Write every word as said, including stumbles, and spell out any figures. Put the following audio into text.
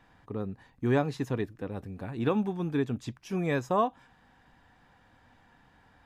그런 요양시설이라든가 이런 부분들에 좀 집중해서